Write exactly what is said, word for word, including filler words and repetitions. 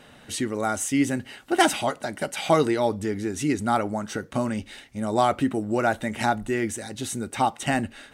receiver last season, but that's hard. Like, that's hardly all Diggs is. He is not a one-trick pony. You know, a lot of people would, I think, have Diggs at just in the top ten